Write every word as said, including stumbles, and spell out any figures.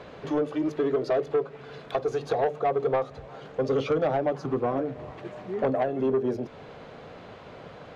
Die und Friedensbewegung Salzburg hat es sich zur Aufgabe gemacht, unsere schöne Heimat zu bewahren und allen Lebewesen